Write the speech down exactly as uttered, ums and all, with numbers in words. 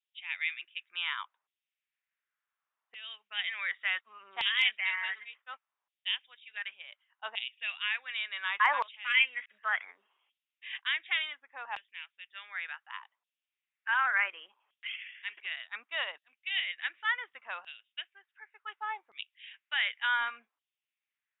chat room and kicked me out. The little button where it says mm, "My bad." That's what you got to hit. Okay, so I went in and I. I will chatting. find this button. I'm chatting as the co-host now, so don't worry about that. Alrighty. I'm good. I'm good. I'm good. I'm fine as the co-host. That's that's perfectly fine for me. But um,